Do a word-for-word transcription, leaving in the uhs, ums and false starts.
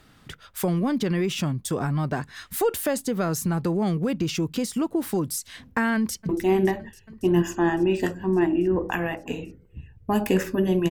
from one generation to another. Food festivals na the one where they showcase local foods and Uganda inafahamika kama U R A. Mwaka elfu moja mia